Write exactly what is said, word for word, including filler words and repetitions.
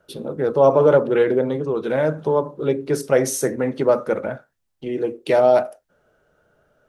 okay, तो आप अगर अपग्रेड करने की सोच रहे हैं तो आप लाइक किस प्राइस सेगमेंट की बात कर रहे हैं कि लाइक क्या